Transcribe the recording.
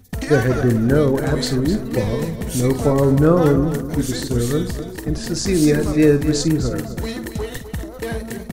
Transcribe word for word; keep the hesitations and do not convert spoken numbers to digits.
There had been no absolute quarrel, no quarrel known to the servant, and Cecilia did receive her.